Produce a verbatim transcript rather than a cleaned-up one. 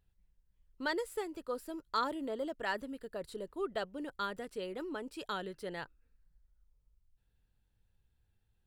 మనశ్శాంతి కోసం ఆరు నెలల ప్రాథమిక ఖర్చులకు డబ్బును ఆదా చేయడం మంచి ఆలోచన.